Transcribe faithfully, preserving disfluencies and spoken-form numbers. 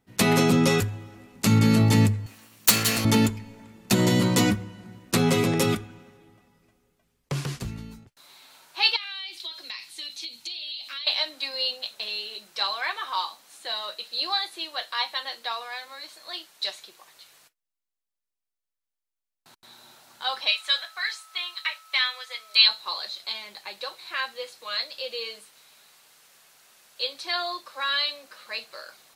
Dollarama haul. So if you want to see what I found at Dollarama recently, just keep watching. Okay, so the first thing I found was a nail polish, and I don't have this one. It is Intel Crime Craper.